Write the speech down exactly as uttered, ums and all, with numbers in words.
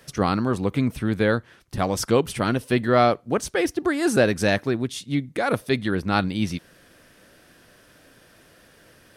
Astronomers looking through their telescopes trying to figure out what space debris is that exactly, which you got to figure is not an easy